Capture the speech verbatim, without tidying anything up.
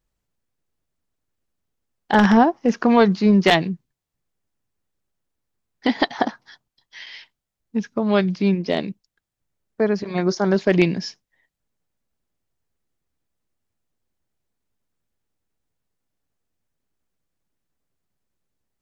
Ajá, es como el yin yang. Es como el yin yang. Pero sí me gustan los felinos.